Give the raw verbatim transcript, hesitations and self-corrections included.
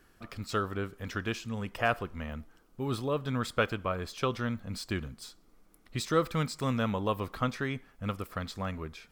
A conservative and traditionally Catholic man, but was loved and respected by his children and students. He strove to instill in them a love of country and of the French language.